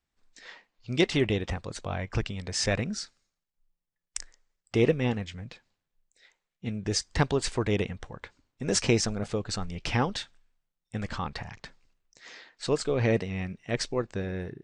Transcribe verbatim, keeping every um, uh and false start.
You can get to your data templates by clicking into Settings, Data Management, in this Templates for Data Import. In this case, I'm going to focus on the account and the contact. So let's go ahead and export the